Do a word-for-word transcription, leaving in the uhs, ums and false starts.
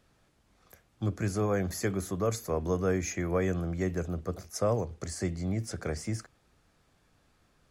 Мы призываем все государства, обладающие военным ядерным потенциалом, присоединиться к российской